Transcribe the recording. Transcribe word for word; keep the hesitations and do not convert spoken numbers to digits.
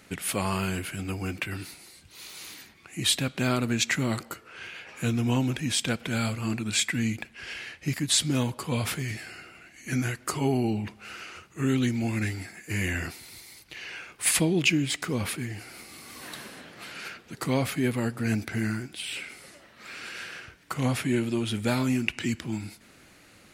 At five in the winter, he stepped out of his truck, and the moment he stepped out onto the street, he could smell coffee in that cold, early morning air. Folgers coffee, the coffee of our grandparents, coffee of those valiant people